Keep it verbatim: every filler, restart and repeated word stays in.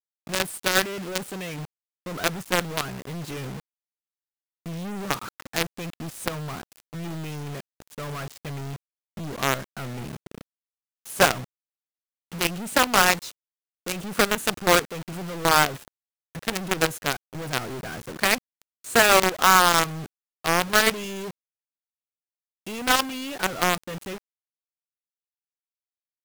that started listening from episode one in June. You rock. I thank you so much. You mean so much to me. You are amazing. So, thank you so much. Thank you for the support. Thank you for the love. I couldn't do this without you guys, okay? So, um, already email me at authentic